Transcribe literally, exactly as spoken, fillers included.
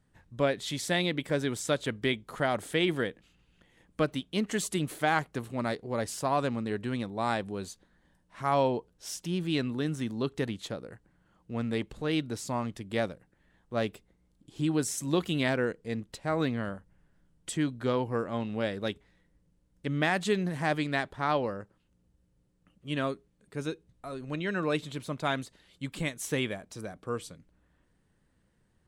but she sang it because it was such a big crowd favorite. But the interesting fact of when I what I saw them when they were doing it live was how Stevie and Lindsay looked at each other when they played the song together. Like, he was looking at her and telling her to go her own way. Like, imagine having that power, you know, because uh, when you're in a relationship, sometimes you can't say that to that person.